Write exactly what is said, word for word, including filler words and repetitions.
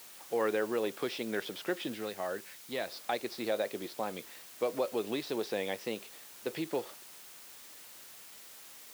or they're really pushing their subscriptions really hard, yes, I could see how that could be slimy. But what, what Lisa was saying, I think the people